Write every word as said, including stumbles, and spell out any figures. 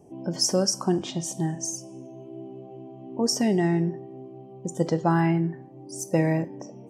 of Source Consciousness, also known as the Divine Spirit